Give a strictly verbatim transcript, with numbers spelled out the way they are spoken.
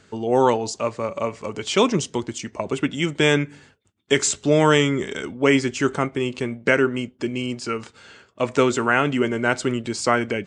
laurels of, a, of of the children's book that you published, but you've been exploring ways that your company can better meet the needs of of those around you, and then that's when you decided that